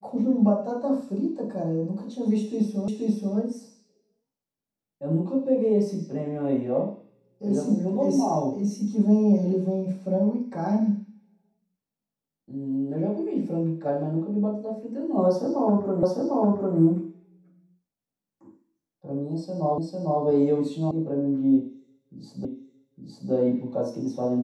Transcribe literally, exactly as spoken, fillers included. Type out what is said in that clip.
com batata frita, cara. Eu nunca tinha visto isso, visto isso antes. Eu nunca peguei esse prêmio aí, ó. Esse, ele é normal. Esse, esse que vem, ele vem frango e carne. Hum, eu já comi frango e carne, mas nunca vi batata frita não. Essa é nova pra mim. Essa é nova pra mim. Pra mim essa é nova. Essa é nova aí. Eu ensino alguém pra mim de, disso, daí, disso daí, por causa que eles fazem